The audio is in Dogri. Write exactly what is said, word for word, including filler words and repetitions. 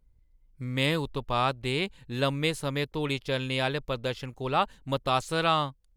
में उत्पाद दे लम्मे समें धोड़ी चलने आह्‌ले प्रदर्शन कोला मतासर आं।